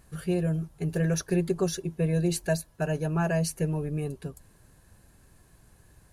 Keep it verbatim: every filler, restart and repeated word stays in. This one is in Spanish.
Surgieron entre los críticos y periodistas para llamar a este movimiento.